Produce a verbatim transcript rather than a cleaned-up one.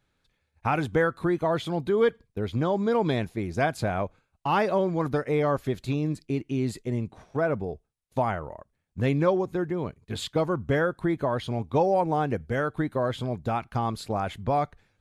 How does Bear Creek Arsenal do it? There's no middleman fees. That's how. I own one of their A R fifteens. It is an incredible firearm. They know what they're doing. Discover Bear Creek Arsenal. Go online to bear creek arsenal dot com slash buck.